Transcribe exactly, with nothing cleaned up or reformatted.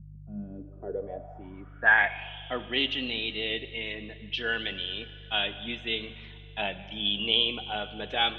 uh, cartomancy that originated in Germany uh, using uh, the name of Madame